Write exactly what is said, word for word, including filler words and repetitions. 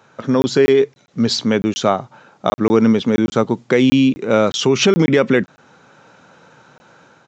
लखनऊ से मिस मेदुसा, आप लोगों ने मिस मेदुसा को कई आ, सोशल मीडिया प्लेट